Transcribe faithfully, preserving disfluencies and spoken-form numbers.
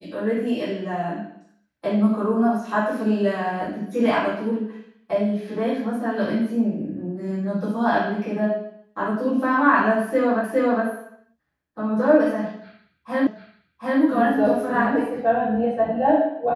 already ال المكرونة بتتحط في ال تتسلق على طول، الفراخ مثلًا لو أنتِ م منضّفاها قبل كده، على طول فاهمة، على السِوَى بس، سِوَى بس، فالموضوع بيبقى سهل. هل هل المكونات بالضبط، متوفّرة أنا باحس عندِك؟ فعلًا إن هي سهلة و